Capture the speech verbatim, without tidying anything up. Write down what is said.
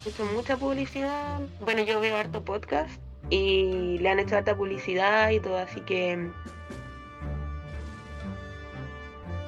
hecho mucha publicidad. Bueno, yo veo harto podcast y le han hecho harta publicidad y todo, así que